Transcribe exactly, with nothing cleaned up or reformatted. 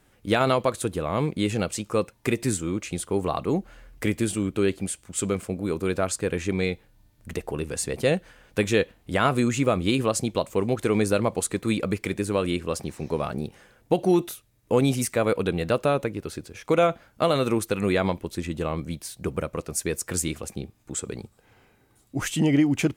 Já naopak, co dělám, je, že například kritizuju čínskou vládu, kritizuju to, jakým způsobem fungují autoritářské režimy kdekoliv ve světě, takže já využívám jejich vlastní platformu, kterou mi zdarma poskytují, abych kritizoval jejich vlastní fungování. Pokud oni získávají ode mě data, tak je to sice škoda, ale na druhou stranu já mám pocit, že dělám víc dobra pro ten svět skrz jejich vlastní působení. Už ti někdy účet